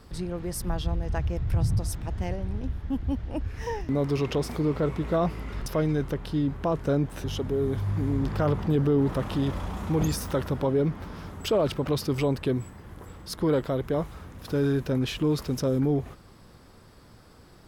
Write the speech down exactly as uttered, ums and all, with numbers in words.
Lubię smażone takie prosto z patelni. No dużo czosnku do karpika. Fajny taki patent, żeby karp nie był taki mulisty, tak to powiem. Przelać po prostu wrzątkiem skórę karpia. Wtedy ten śluz, ten cały muł